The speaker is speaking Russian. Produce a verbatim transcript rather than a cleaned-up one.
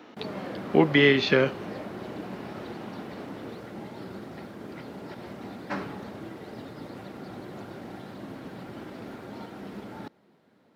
убейся